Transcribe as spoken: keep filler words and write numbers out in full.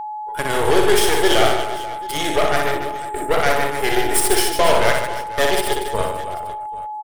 Eine römische Villa, die über einem, über einem hellenistischen Bauwerk errichtet worden war.